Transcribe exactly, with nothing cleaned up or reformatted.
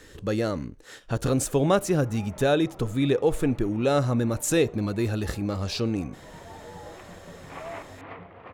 בים. הטרנספורמציה הדיגיטלית תוביל לאופן פעולה הממצה את ממדי הלחימה השונים.